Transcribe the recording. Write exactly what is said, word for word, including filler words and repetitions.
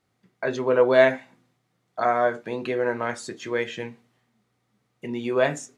as you're well aware, I've been given a nice situation in the U S